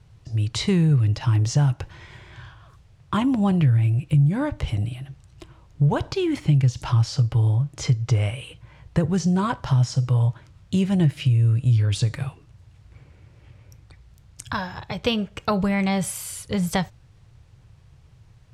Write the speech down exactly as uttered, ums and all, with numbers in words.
Me Too and Time's Up. I'm wondering, in your opinion, what do you think is possible today that was not possible even a few years ago? Uh, I think awareness is definitely